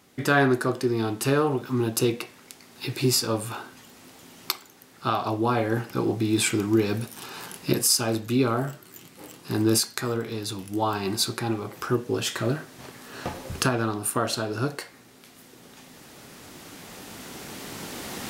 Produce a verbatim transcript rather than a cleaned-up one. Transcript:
Die on the Coq de Leon tail, I'm going to take a piece of uh, a wire that will be used for the rib. It's size B R, and this color is wine, so kind of a purplish color. Tie that on the far side of the hook.